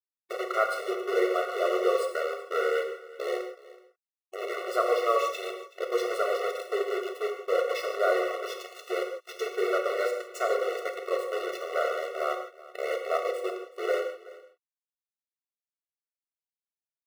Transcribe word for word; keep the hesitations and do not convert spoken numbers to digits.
edukacji, do której Mati miały dostęp, zamożności, poziom zamożności swoich rodziców osiągali rzeczywiście szczyty, natomiast wcale to jest takie proste i osiągalne dla, dla osób, które